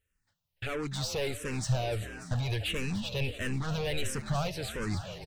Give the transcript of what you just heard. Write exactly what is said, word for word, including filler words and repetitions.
How would you say things have, have either changed, and, and were there any surprises for you?